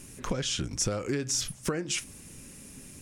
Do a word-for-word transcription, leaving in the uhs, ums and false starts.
question. So it's French